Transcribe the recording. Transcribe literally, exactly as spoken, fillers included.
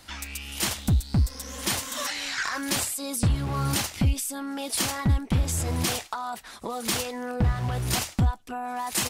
Missus, you want a piece of me, trying and pissing me off. We'll get in line with the paparazzi